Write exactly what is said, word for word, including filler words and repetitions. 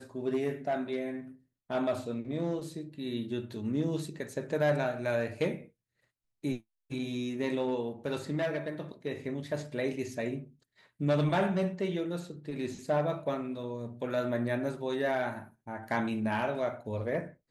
descubrir también Amazon Music y YouTube Music, etcétera, la, la dejé. Y, y de lo, pero sí me arrepiento porque dejé muchas playlists ahí. Normalmente yo las utilizaba cuando por las mañanas voy a, a caminar o a correr.